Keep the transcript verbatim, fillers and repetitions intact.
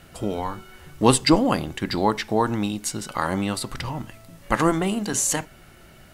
Corps was joined to George Gordon Meade's Army of the Potomac, but remained a separate